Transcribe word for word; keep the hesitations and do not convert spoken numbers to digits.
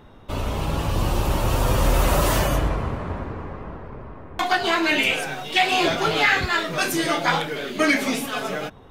ko ñaanalee keneen ku ñaanal Bassirou Ka bénéfice